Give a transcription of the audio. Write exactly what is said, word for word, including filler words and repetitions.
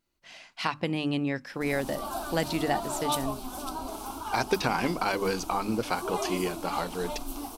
happening in your career that led you to that decision? At the time, I was on the faculty at the Harvard